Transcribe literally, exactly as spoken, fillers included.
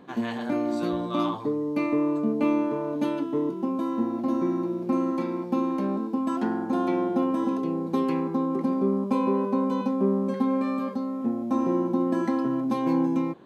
hands along.